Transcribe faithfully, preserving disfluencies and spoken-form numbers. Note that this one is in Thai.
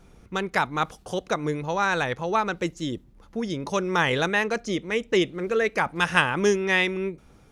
มันกลับมาคบกับมึงเพราะว่าอะไรเพราะว่ามันไปจีบผู้หญิงคนใหม่แล้วแม่งก็จีบไม่ติดมันก็เลยกลับมาหามึงไงมึง